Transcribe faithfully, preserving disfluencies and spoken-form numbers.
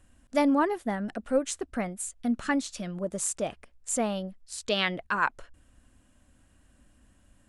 Then one of them approached the prince and punched him with a stick, saying, "Stand up."